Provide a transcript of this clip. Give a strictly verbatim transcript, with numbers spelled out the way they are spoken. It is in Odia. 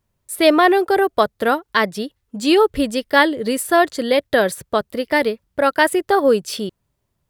ସେମାନଙ୍କର ପତ୍ର ଆଜି ଜିଓଫିଜିକାଲ୍ ରିସର୍ଚ୍ଚ ଲେଟର୍ସ ପତ୍ରିକାରେ ପ୍ରକାଶିତ ହୋଇଛି ।